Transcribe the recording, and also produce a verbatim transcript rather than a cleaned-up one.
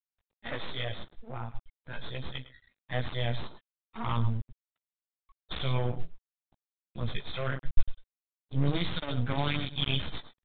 S C S. Wow, that's S C S. Um, so once it started, Melissa going east